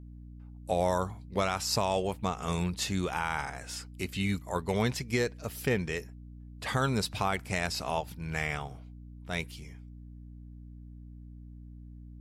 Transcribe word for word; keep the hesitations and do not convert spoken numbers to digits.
or what I saw with my own two eyes. If you are going to get offended, turn this podcast off now. Thank you.